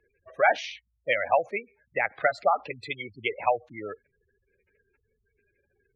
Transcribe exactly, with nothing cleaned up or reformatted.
fresh. They are healthy. Dak Prescott continues to get healthier